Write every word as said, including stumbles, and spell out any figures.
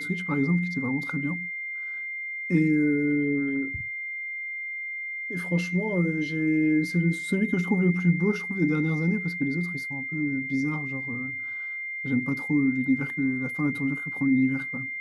Switch, par exemple, qui était vraiment très bien. Et, euh, et franchement, euh, j'ai, c'est le- celui que je trouve le plus beau, je trouve, des dernières années, parce que les autres, ils sont un peu bizarres. Genre, euh, j'aime pas trop l'univers que, la fin, la tournure que prend l'univers, quoi.